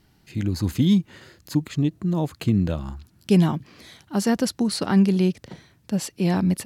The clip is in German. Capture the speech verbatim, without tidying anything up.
Philosophie zugeschnitten auf Kinder. Genau. Also er hat das Buch so angelegt, dass er mit